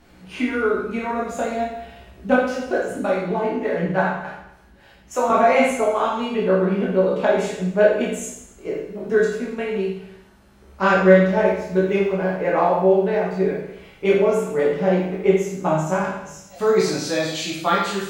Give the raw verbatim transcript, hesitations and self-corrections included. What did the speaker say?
cure, you know what I'm saying? Don't just let somebody lay there and die. So I've asked them, I needed a rehabilitation, but it's, it, there's too many uh, red tapes, but then when I, it all boiled down to it, it wasn't red tape, it's my size. Ferguson says she fights her